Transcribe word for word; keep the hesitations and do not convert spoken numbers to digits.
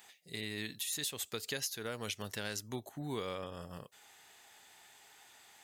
Et tu sais, sur ce podcast-là, moi, je m'intéresse beaucoup euh,